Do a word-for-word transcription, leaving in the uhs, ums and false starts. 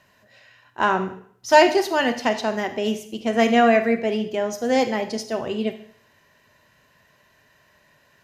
Um, so I just want to touch on that base because I know everybody deals with it, and I just don't want you to